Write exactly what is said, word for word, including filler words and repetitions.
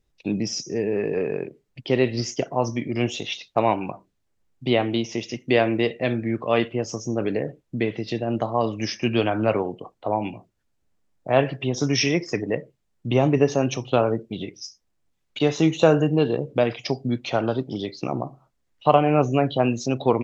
Şimdi biz e, bir kere riski az bir ürün seçtik, tamam mı? B N B'yi seçtik. B N B en büyük ay piyasasında bile B T C'den daha az düştüğü dönemler oldu. Tamam mı? Eğer ki piyasa düşecekse bile B N B'de sen çok zarar etmeyeceksin. Piyasa yükseldiğinde de belki çok büyük karlar etmeyeceksin ama paran en azından kendisini koruma